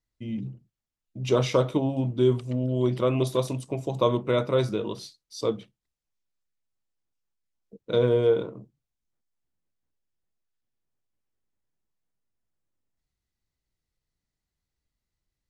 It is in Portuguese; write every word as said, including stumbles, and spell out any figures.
de achar que eu devo entrar numa situação desconfortável para ir atrás delas, sabe? É,